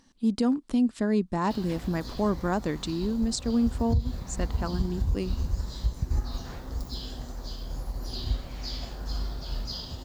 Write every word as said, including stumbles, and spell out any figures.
"You don't think very badly of my poor brother, do you, Mister Wingfold?" said Helen meekly.